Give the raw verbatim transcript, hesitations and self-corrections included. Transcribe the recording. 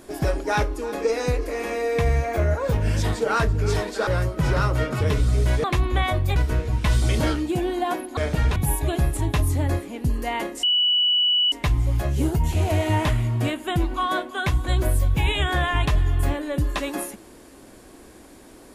Them got to bear. Tradition, when you love him, it's good to tell him that you care. Give him all the things he likes. Tell him things